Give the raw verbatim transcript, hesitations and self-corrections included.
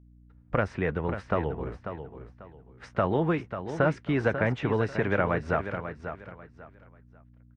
Проследовал в столовую. В столовой Саския заканчивала сервировать завтрак.